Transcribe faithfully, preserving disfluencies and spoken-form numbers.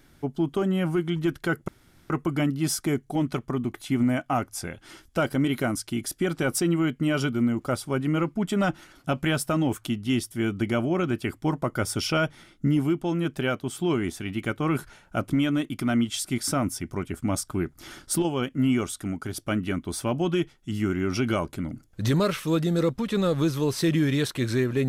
Плутония выглядит как пропагандистская контрпродуктивная акция. Так, американские эксперты оценивают неожиданный указ Владимира Путина о приостановке действия договора до тех пор, пока США не выполнят ряд условий, среди которых отмена экономических санкций против Москвы. Слово нью-йоркскому корреспонденту «Свободы» Юрию Жигалкину. Демарш Владимира Путина вызвал серию резких заявлений